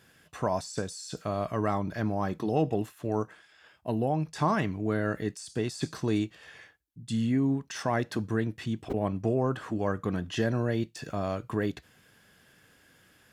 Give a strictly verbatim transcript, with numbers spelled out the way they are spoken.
process uh, around M O I Global for a long time, where it's basically, do you try to bring people on board who are going to generate uh, great